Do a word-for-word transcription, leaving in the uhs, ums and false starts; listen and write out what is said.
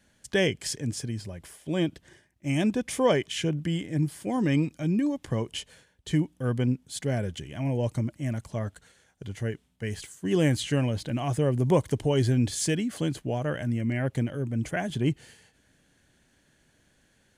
Stakes in cities like Flint and Detroit should be informing a new approach to urban strategy. I want to welcome Anna Clark, a Detroit-based freelance journalist and author of the book, The Poisoned City, Flint's Water and the American Urban Tragedy.